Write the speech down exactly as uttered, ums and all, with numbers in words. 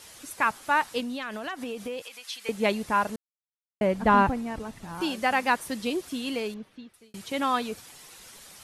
scappa e Miano la vede e decide di aiutarla. Eh, da, accompagnarla a casa. Sì, da ragazzo gentile, insiste, dice no, io